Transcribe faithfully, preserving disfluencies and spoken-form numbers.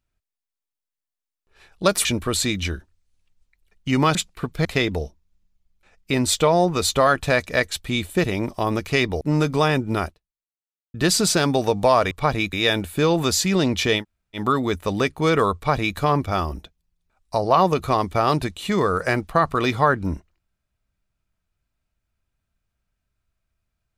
Let's procedure. You must prepare cable. Install the StarTech X P fitting on the cable and the gland nut. Disassemble the body putty and fill the sealing chamber with the liquid or putty compound. Allow the compound to cure and properly harden.